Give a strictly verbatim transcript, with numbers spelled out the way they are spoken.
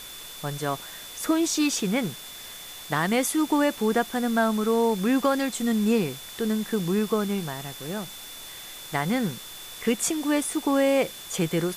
먼저 손씨 씨는 남의 수고에 보답하는 마음으로 물건을 주는 일 또는 그 물건을 말하고요. 나는 그 친구의 수고에 제대로